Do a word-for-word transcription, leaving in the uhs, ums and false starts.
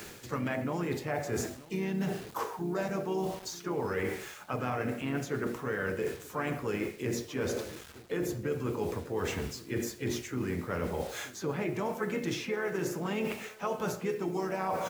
From Magnolia, Texas, incredible story about an answer to prayer that, frankly, is just, it's biblical proportions. It's, it's truly incredible. So, hey, don't forget to share this link. Help us get the word out.